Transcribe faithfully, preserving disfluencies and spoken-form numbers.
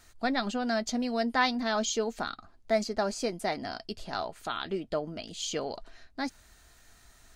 馆长说呢，陈明文答应他要修法，但是到现在呢，一条法律都没修哦。那